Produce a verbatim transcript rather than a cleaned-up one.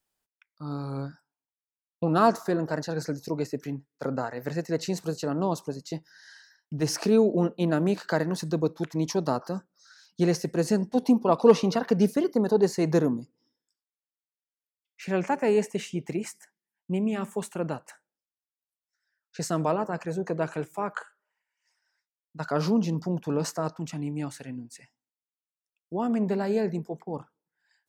Uh, un alt fel în care încearcă să-l distrugă este prin trădare. Versetele cincisprezece la nouăsprezece descriu un inamic care nu se dă bătut niciodată. El este prezent tot timpul acolo și încearcă diferite metode să-i dărâme. Și realitatea este și trist, Neemia a fost trădat. Și Sanbalat a crezut că dacă îl fac, dacă ajunge în punctul ăsta, atunci Neemia o să renunțe. Oameni de la el din popor